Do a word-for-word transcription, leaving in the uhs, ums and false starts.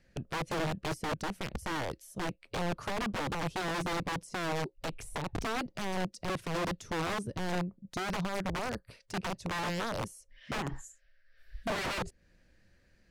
I found it be so different. So it's like incredible that he was able to accept it and, and find the tools and do the hard work to get to where he is. Yes.